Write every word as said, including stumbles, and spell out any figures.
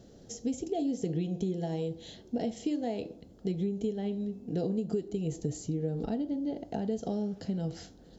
Basically, I use the green tea line, but I feel like the green tea line, the only good thing is the serum. Other than that, others all kind of